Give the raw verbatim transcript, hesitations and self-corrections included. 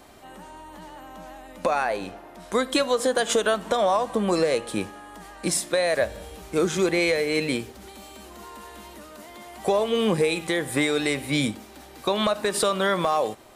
Pai, por que você tá chorando tão alto, moleque? Espera, eu jurei a ele. Como um hater vê o Levi? Como uma pessoa normal.